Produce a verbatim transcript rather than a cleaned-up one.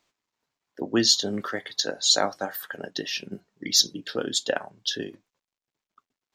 The Wisden Cricketer South African edition recently closed down too.